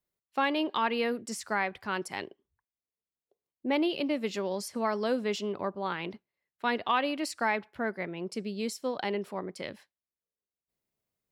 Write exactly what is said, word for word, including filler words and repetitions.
Finding audio-described content. Many individuals who are low vision or blind find audio-described programming to be useful and informative.